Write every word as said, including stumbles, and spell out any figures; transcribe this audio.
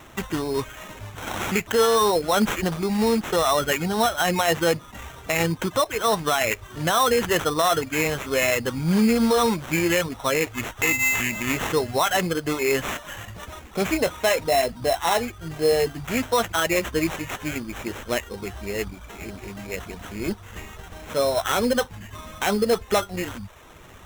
to flicker once in a blue moon, so I was like, you know what, I might as well. And to top it off, right, nowadays there's a lot of games where the minimum V RAM required is eight G B, so what I'm gonna do is, considering the fact that the R the, the GeForce R T X thirty sixty, which is right over here, as you can see, so I'm gonna I'm gonna plug this